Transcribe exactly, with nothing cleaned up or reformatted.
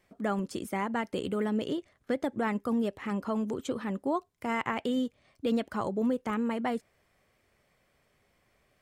hợp đồng trị giá ba tỷ đô la Mỹ với Tập đoàn Công nghiệp Hàng không Vũ trụ Hàn Quốc K A I để nhập khẩu bốn mươi tám máy bay